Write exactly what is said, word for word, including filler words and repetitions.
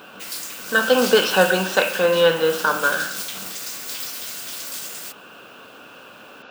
Nothing beats having Saag Paneer in the summer.